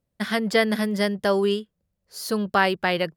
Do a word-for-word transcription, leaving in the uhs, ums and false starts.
ꯍꯟꯖꯟ ꯍꯟꯖꯟ ꯇꯧꯢ, ꯁꯨꯡꯄꯥꯏ ꯄꯥꯏꯔꯛꯇꯦ꯫